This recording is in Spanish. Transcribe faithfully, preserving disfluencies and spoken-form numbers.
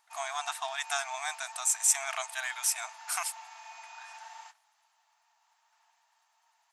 con mi banda favorita del momento, entonces sí me rompió la ilusión.